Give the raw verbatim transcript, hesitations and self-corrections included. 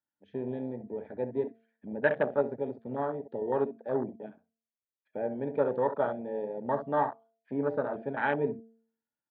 ماشين ليرنينج والحاجات ديت لما دخل فيها الذكاء الاصطناعي طورت قوي يعني. فاهم؟ مين كان يتوقع ان مصنع فيه مثلا ألفين عامل